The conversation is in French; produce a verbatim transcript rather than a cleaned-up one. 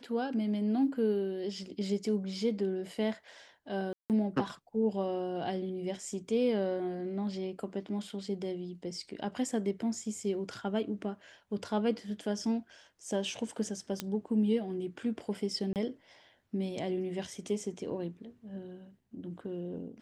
toi, mais maintenant que j j'étais obligée de le faire, heu, tout mon parcours, heu, à l'université, heu, non, j'ai complètement changé d'avis parce que après ça dépend si c'est au travail ou pas. Au travail, de toute façon, ça je trouve que ça se passe beaucoup mieux, on est plus professionnel, mais à l'université, c'était horrible, heu, donc heu